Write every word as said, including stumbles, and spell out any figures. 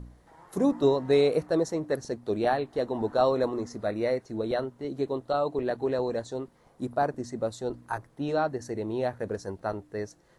Fruto de esta mesa intersectorial que ha convocado la Municipalidad de Chiguayante y que ha contado con la colaboración y participación activa de seremías representantes